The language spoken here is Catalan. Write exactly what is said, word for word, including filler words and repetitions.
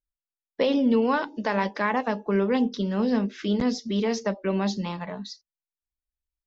Pell nua de la cara de color blanquinós amb fines vires de plomes negres.